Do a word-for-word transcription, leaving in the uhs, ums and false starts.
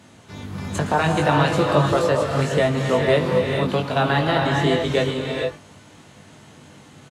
Sekarang kita masuk ke proses pengisian nitrogen. Untuk tekanannya di C tiga